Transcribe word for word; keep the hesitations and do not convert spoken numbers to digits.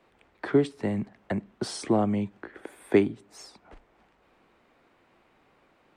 Christian and Islamic faiths.